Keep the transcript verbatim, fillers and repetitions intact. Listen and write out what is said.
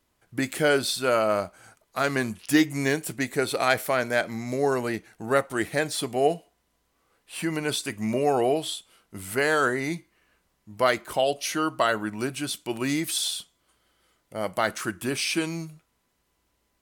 because uh, I'm indignant, because I find that morally reprehensible. Humanistic morals vary by culture, by religious beliefs, uh, by tradition.